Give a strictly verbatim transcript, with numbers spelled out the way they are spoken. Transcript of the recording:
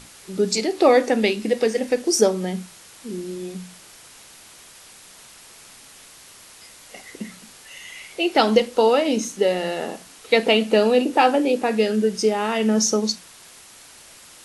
do diretor também, que depois ele foi cuzão, né? E... Então, depois da... Porque até então ele tava ali pagando de... Ah, nós somos